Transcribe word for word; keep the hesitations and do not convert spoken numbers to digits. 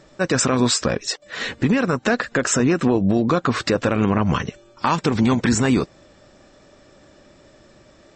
а сразу ставить. Примерно так, как советовал Булгаков в театральном романе. Автор в нем признает: